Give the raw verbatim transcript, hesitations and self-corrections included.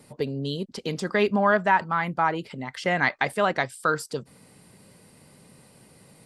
helping me to integrate more of that mind-body connection. I, I feel like I first